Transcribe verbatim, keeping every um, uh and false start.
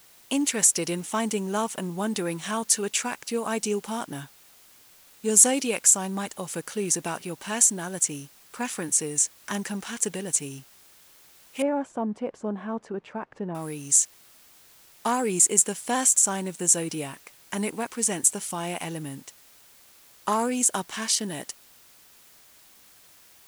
Interested in finding love and wondering how to attract your ideal partner? Your zodiac sign might offer clues about your personality, preferences, and compatibility. Here are some tips on how to attract an Aries. Aries is the first sign of the zodiac, and it represents the fire element. Aries are passionate,